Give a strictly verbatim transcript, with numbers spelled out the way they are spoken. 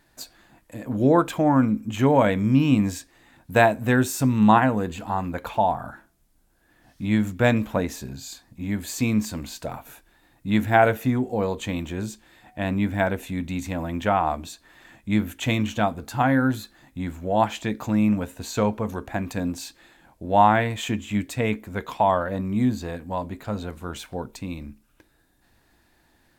War-torn joy means that there's some mileage on the car. You've been places. You've seen some stuff. You've had a few oil changes, and you've had a few detailing jobs. You've changed out the tires. You've washed it clean with the soap of repentance. Why should you take the car and use it? Well, because of verse fourteen.